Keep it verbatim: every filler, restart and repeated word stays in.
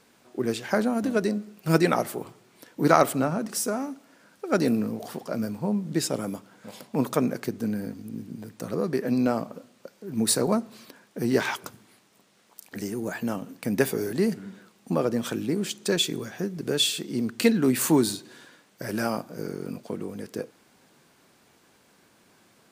ولا شي حاجة غادي غادي غادي نعرفوها، وإذا عرفناها هذيك الساعة غادي نوقفوا أمامهم بصرامة. ونبقى نأكد للطلبة بأن المساواة هي حق اللي هو احنا كندافعوا عليه، وما غادي نخليوش حتى شي واحد باش يمكن له يفوز على نقولوا نتائج